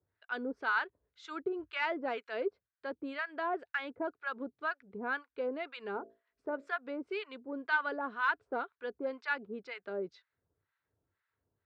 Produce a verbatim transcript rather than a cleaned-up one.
अनुसार शूटिंग कयल जाइत अछि तँ तीरंदाज आँखिक प्रभुत्वक ध्यान कयने बिना सबसँ बेसी निपुणतावला हाथसँ प्रत्यञ्चा घीचैत अछि।